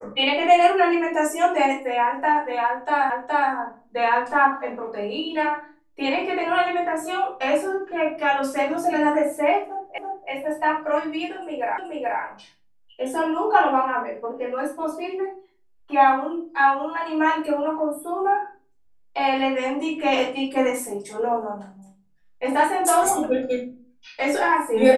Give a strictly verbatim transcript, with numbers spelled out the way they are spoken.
Tiene que tener una alimentación de, de alta, de alta, alta, de alta en proteína. Tiene que tener una alimentación, eso que, que a los cerdos se les da de cerdo, eso está prohibido en mi granja, en mi granja. Eso nunca lo van a ver, porque no es posible que a un, a un animal que uno consuma eh, le den dique, dique desecho. No, no, no. No. Estás en todo. Eso es así.